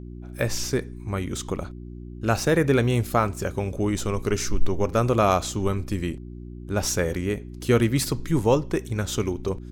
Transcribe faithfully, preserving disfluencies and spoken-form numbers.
S maiuscola. La serie della mia infanzia con cui sono cresciuto guardandola su M T V. La serie che ho rivisto più volte in assoluto,